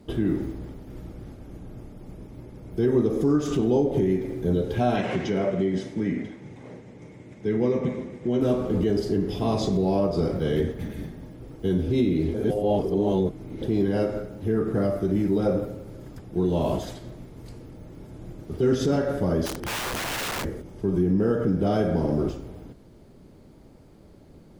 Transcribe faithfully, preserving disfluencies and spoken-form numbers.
two. They were the first to locate and attack the Japanese fleet. They went up, went up against impossible odds that day, and he, and all along the fifteen aircraft that he led, were lost. But their sacrifice for the American dive bombers